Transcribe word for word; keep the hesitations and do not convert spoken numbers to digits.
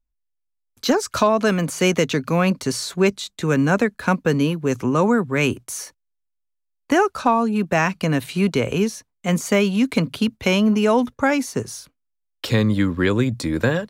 Just call them and say that you're going to switch to another company with lower rates. They'll call you back in a few days and say you can keep paying the old prices. Can you really do that?